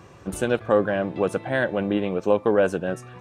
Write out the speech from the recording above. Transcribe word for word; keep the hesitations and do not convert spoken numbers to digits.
incentive program was apparent when meeting with local residents